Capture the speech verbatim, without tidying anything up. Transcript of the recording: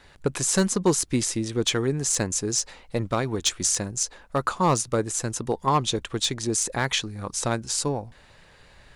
But the sensible species which are in the senses, and by which we sense, are caused by the sensible object which exists actually outside the soul.